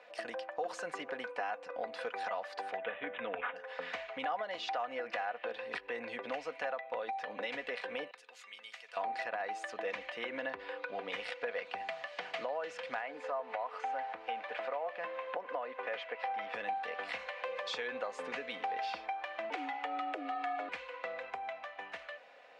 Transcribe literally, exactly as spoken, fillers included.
Hochsensibilität und für die Kraft der Hypnose. Mein Name ist Daniel Gerber, ich bin Hypnosetherapeut und nehme dich mit auf meine Gedankenreise zu den Themen, die mich bewegen. Lass uns gemeinsam wachsen, hinterfragen und neue Perspektiven entdecken. Schön, dass du dabei bist.